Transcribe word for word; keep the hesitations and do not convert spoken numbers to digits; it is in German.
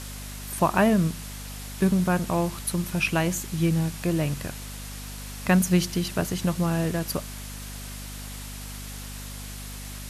vor allem irgendwann auch zum Verschleiß jener Gelenke. Ganz wichtig, was ich nochmal dazu